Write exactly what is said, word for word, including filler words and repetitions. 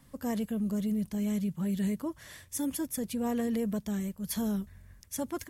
कार्यक्रम गरिने तयारी भइरहेको संसद सचिवालयले बताएको छ। शपथ